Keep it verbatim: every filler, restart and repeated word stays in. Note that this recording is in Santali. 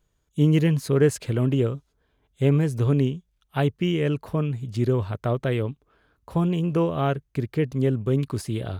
ᱤᱧᱨᱮᱱ ᱥᱚᱨᱮᱥ ᱠᱷᱮᱞᱳᱰᱤᱭᱟᱹ M S Dhoni I P L ᱠᱷᱚᱱ ᱡᱤᱨᱟᱹᱣ ᱦᱟᱛᱟᱣ ᱛᱟᱭᱚᱢ ᱠᱷᱚᱱ ᱤᱧ ᱫᱚ ᱟᱨ ᱠᱨᱤᱠᱮᱴ ᱧᱮᱞ ᱵᱟᱹᱧ ᱠᱩᱥᱤᱭᱟᱜᱼᱟ ᱾